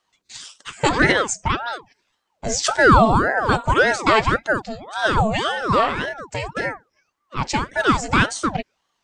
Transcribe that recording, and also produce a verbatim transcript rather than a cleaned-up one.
Mas, pra mim, existe uma curiosidade um pouquinho, entendeu? Eu tinha uma curiosidade sobre